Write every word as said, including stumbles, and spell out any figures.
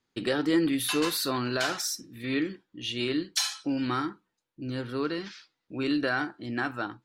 Les gardiens du sceau sont Lars, Vul, Gill, Uma, Nirude, Wilda et Nava.